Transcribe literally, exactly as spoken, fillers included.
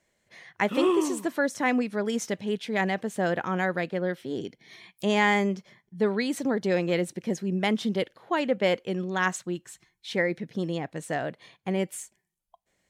I think this is the first time we've released a Patreon episode on our regular feed. And the reason we're doing it is because we mentioned it quite a bit in last week's Sherry Papini episode. And it's